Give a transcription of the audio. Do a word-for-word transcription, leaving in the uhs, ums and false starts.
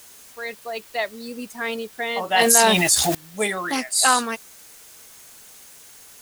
where it's like that really tiny print. Oh, that and scene the, is hilarious. Oh my.